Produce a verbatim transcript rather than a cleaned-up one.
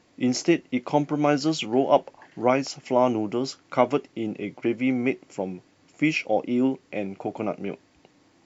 Instead it comprises rolled up rice flour noodles covered in a gravy made from fish or eel and coconut milk